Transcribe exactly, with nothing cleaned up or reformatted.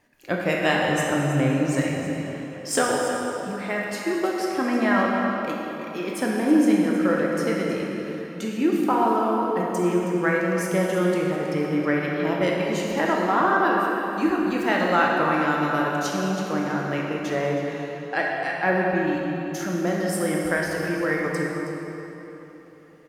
Okay, that is amazing. So, you have two books coming out. I it's amazing your productivity. Do you follow a daily writing schedule? Do you have a daily writing habit? Because you've had a lot of you you've had a lot going on, a lot of change going on lately, Jay. I I I would be tremendously impressed if you were able to